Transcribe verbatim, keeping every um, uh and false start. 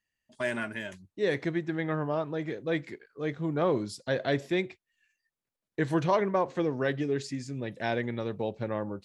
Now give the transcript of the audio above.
plan on him. Yeah, it could be Domingo Germán. Like, like, like, who knows? I, I think if we're talking about for the regular season, like adding another bullpen arm or